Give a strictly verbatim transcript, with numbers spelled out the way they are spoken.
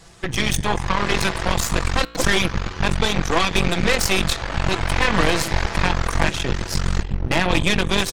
Reduced authorities across the country have been driving the message that cameras cut crashes. Now a university